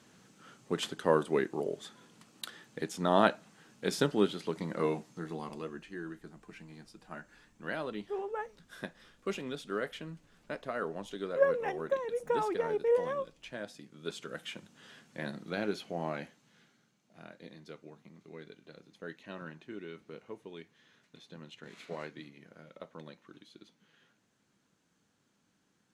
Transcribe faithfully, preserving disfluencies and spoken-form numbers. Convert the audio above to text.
which the car's weight rolls. It's not as simple as just looking, oh, there's a lot of leverage here because I'm pushing against the tire. In reality, pushing this direction, that tire wants to go that way already. It's this guy that's pulling the chassis this direction. And that is why uh, it ends up working the way that it does. It's very counterintuitive, but hopefully this demonstrates why the uh, upper link produces.